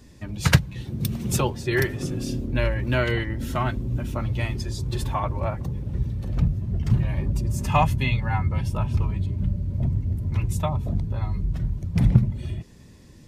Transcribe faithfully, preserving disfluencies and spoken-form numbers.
I'm just, it's all serious. There's no, no fun, no fun and games. It's just hard work. You know, it's, it's tough being Rambo slash Luigi. It's tough, but um,